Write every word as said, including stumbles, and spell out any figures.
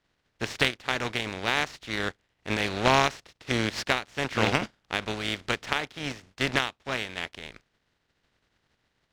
the state title game last year, and they lost to Scott Central, mm-hmm. I believe, but Ty Keys did not play in that game.